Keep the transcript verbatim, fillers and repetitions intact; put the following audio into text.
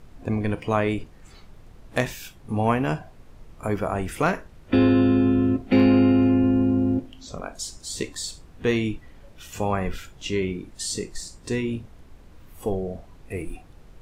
Then we're going to play F minor over A flat. So that's six B, five G, six D, four E.